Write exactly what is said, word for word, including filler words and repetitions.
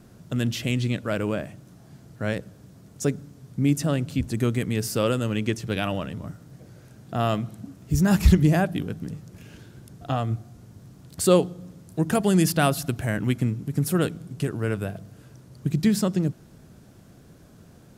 and then changing it right away, right? It's like me telling Keith to go get me a soda, and then when he gets here, like, I don't want it anymore. Um, he's not going to be happy with me. Um, so we're coupling these styles to the parent. We can, we can sort of get rid of that. We could do something